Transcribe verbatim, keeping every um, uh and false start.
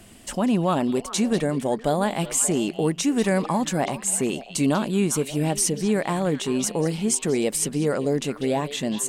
twenty-one with Juvederm Volbella X C or Juvederm Ultra X C. Do not use if you have severe allergies or a history of severe allergic reactions.